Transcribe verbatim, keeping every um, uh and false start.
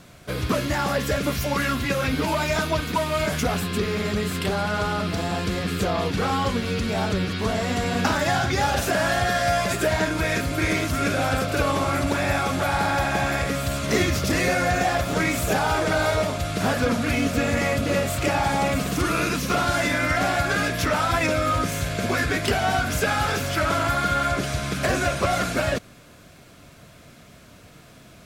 But now I stand before you, revealing who I am once more. Trusting is come and it's all rolling out in plan. I am your saint, stand with me through the storm will rise. Each tear and every sorrow has a reason in disguise. Through the fire and the trials, we become so strong in the purpose.